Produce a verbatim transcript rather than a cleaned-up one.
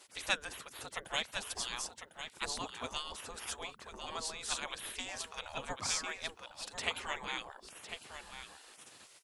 She said this with such a grateful smile, and looked withal so sweet and womanly that I was seized with an overpowering impulse to take her in my arms.